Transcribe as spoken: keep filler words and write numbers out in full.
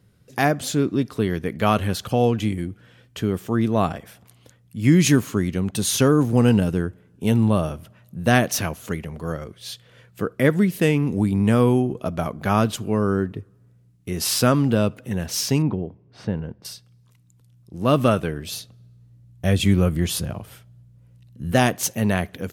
Absolutely clear that God has called you to a free life. Use your freedom to serve one another in love. That's how freedom grows. For everything we know about God's Word is summed up in a single sentence. Love others as you love yourself. That's an act of